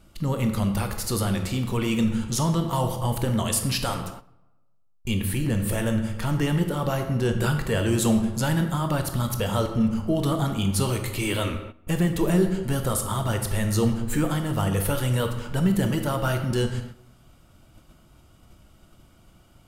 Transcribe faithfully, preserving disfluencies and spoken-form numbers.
nur in Kontakt zu seinen Teamkollegen, sondern auch auf dem neuesten Stand. In vielen Fällen kann der Mitarbeitende dank der Lösung seinen Arbeitsplatz behalten oder an ihn zurückkehren. Eventuell wird das Arbeitspensum für eine Weile verringert, damit der Mitarbeitende